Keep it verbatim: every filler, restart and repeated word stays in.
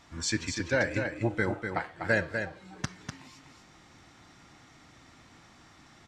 The city today were built back then.